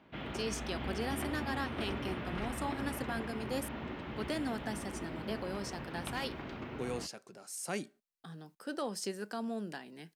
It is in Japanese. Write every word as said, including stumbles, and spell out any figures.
自意識をこじらせながら偏見と妄想を話す番組です。ごてんの私たちなのでご容赦ください。ご容赦ください。あの工藤静香問題ね。